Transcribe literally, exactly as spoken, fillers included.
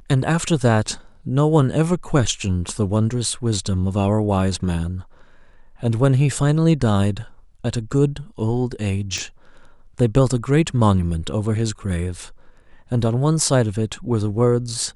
And after that, no one ever questioned the wondrous wisdom of our wise man, and when he finally died, at a good old age, they built a great monument over his grave, and on one side of it were the words,